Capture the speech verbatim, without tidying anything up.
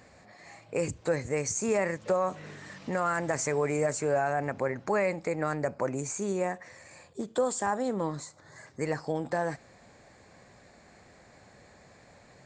Esto es desierto, no anda seguridad ciudadana por el puente, no anda policía, y todos sabemos de las juntadas